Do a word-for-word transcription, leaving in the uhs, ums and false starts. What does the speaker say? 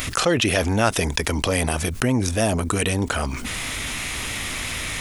Clergy have nothing to complain of. It brings them a good income.